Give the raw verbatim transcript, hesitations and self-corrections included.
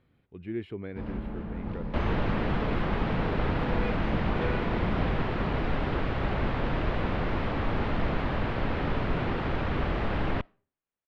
Well, judicial managers for bankruptcy.